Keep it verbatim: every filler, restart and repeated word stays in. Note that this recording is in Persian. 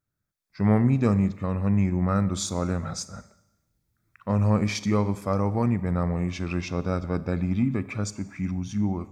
شما می‌دانید که آنها نیرومند و سالم هستند. آنها اشتیاق فراوانی به نمایش رشادت و دلیری و کسب پیروزی و